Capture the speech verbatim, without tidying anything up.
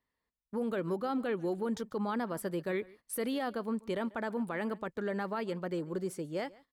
உங்கள் முகாம்கள் ஒவ்வொன்றுக்குமான வசதிகள் சரியாகவும் திறம்படவும் வழங்கப்பட்டுள்ளனவா என்பதை உறுதிசெய்ய